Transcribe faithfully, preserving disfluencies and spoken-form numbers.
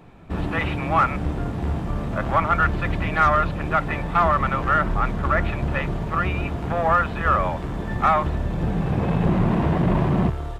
Station one, at one hundred sixteen hours conducting power maneuver on correction tape three four zero. Out.